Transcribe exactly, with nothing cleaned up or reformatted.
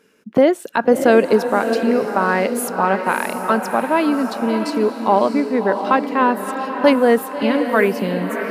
This episode is brought to you by Spotify. On Spotify, you can tune into all of your favorite podcasts, playlists, and party tunes